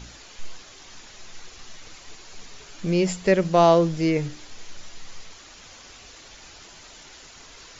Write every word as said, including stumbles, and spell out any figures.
мистер балди